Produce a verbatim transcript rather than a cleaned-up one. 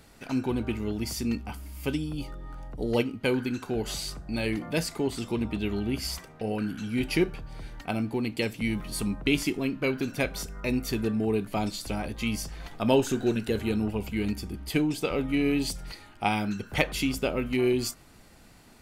I'm going to be releasing a free link building course. Now this course is going to be released on YouTube, and I'm going to give you some basic link building tips into the more advanced strategies. I'm also going to give you an overview into the tools that are used, um, the pitches that are used.